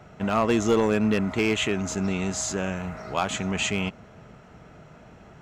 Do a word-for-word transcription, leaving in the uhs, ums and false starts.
And all these little indentations in these uh, washing machines.